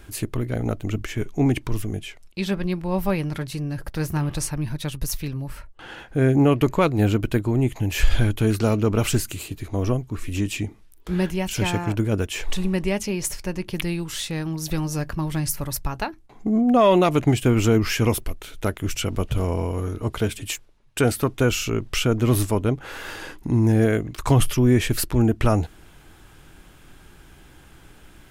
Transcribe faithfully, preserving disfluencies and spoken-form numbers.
Decyzje polegają na tym, żeby się umieć porozumieć. I żeby nie było wojen rodzinnych, które znamy czasami chociażby z filmów. No dokładnie, żeby tego uniknąć. To jest dla dobra wszystkich, i tych małżonków, i dzieci. Mediacja, trzeba się jakoś dogadać. Czyli mediacja jest wtedy, kiedy już się związek, małżeństwo rozpada? No, nawet myślę, że już się rozpadł. Tak już trzeba to określić. Często też przed rozwodem konstruuje się wspólny plan.